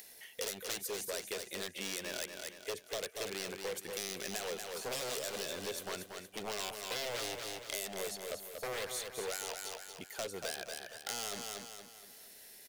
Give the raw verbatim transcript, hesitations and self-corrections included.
it increases like his energy and like his productivity in the course of the game, and that was clearly evident in this one. He went off early and was a force throughout because of that. Um,